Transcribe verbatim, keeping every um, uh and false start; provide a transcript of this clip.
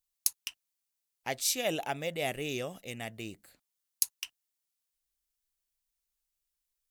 Achiel amede ariyo en adek.